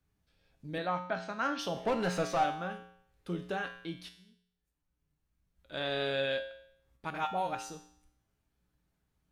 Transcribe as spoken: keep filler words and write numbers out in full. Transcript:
Mais leurs personnages sont pas nécessairement tout le temps écrits euh, par rapport à ça.